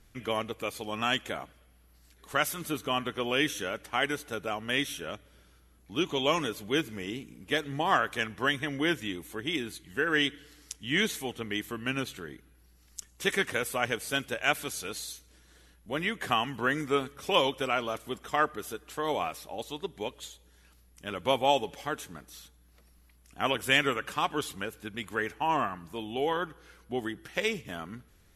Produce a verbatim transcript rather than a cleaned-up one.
gone to Thessalonica. Crescens has gone to Galatia, Titus to Dalmatia. Luke alone is with me. Get Mark and bring him with you, for he is very useful to me for ministry. Tychicus I have sent to Ephesus. When you come, bring the cloak that I left with Carpus at Troas, also the books, and above all the parchments. Alexander the coppersmith did me great harm. The Lord will repay him